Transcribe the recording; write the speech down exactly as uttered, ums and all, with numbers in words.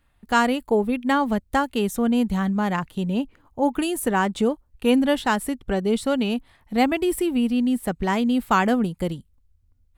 સરકારે કોવિડના વધતા કેસોને ધ્યાનમાં રાખીને ઓગણીસ રાજ્યો કેન્દ્રશાસિત પ્રદેશોને રેમડેસિવીરીની સપ્લાયની ફાળવણી કરી.